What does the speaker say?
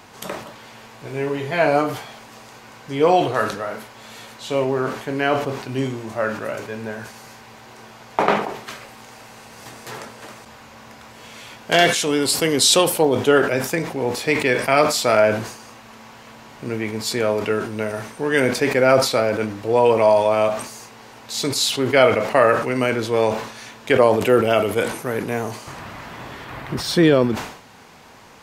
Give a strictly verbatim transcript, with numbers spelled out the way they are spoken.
And there we have the old hard drive. So we can now put the new hard drive in there. Actually, this thing is so full of dirt, I think we'll take it outside. I don't know if you can see all the dirt in there. We're going to take it outside and blow it all out. Since we've got it apart, we might as well get all the dirt out of it right now. You can see all the